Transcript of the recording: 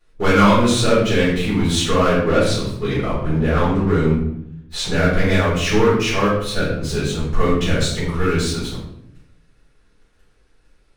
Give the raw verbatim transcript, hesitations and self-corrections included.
When on the subject, he would stride restlessly up and down the room, snapping out short, sharp sentences of protest and criticism.